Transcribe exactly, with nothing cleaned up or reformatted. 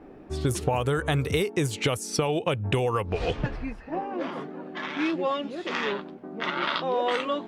his father, and it is just so adorable. At his head. He wants you. Oh, look